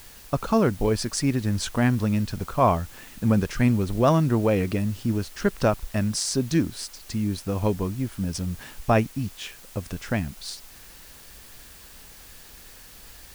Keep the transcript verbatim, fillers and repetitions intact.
A colored boy succeeded in scrambling into the car, and when the train was well under way again, he was tripped up and seduced, to use the hobo euphemism, by each of the tramps.